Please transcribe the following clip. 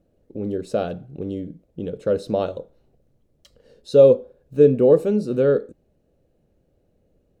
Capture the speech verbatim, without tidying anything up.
when you're sad, when you, you know, try to smile. So the endorphins, they're